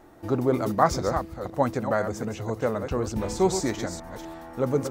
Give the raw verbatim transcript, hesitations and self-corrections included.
Goodwill Ambassador, appointed by the St Lucia Hotel and Tourism Association, Levens